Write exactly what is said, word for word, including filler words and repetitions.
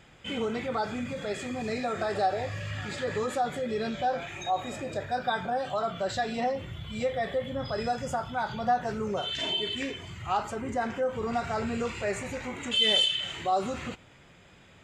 होने के बाद भी इनके पैसे उन्हें नहीं लौटाए जा रहे। पिछले दो साल से निरंतर ऑफिस के चक्कर काट रहे हैं और अब दशा ये है कि ये कहते हैं कि मैं परिवार के साथ में आत्मदाह कर लूँगा, क्योंकि आप सभी जानते हो कोरोना काल में लोग पैसे से टूट चुके हैं। बावजूद